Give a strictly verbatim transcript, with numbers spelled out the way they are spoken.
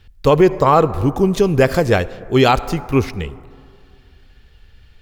তবে তাঁর ভ্রূকুঞ্চন দেখা যায় ওই আর্থিক প্রশ্নেই।